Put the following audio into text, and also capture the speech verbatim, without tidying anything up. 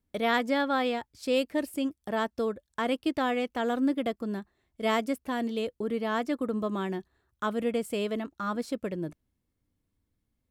രാജാവായ ശേഖർ സിംഗ് റാത്തോഡ് അരയ്ക്കു താഴെ തളർന്നുകിടക്കുന്ന രാജസ്ഥാനിലെ ഒരു രാജകുടുംബമാണ് അവരുടെ സേവനം ആവശ്യപ്പെടുന്നത്.